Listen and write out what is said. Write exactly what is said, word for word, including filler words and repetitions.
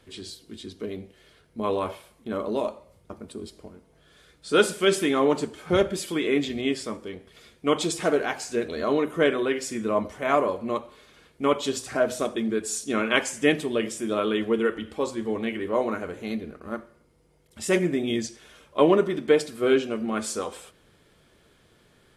which is which has been my life, you know, a lot up until this point. So that's the first thing. I want to purposefully engineer something, not just have it accidentally. I want to create a legacy that I'm proud of, not not just have something that's, you know, an accidental legacy that I leave, whether it be positive or negative. I want to have a hand in it, right? The second thing is, I want to be the best version of myself.